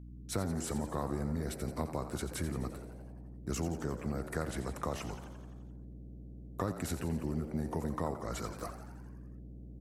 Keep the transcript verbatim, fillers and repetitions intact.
Sängyssä makaavien miesten apaattiset silmät ja sulkeutuneet kärsivät kasvot. Kaikki se tuntui nyt niin kovin kaukaiselta.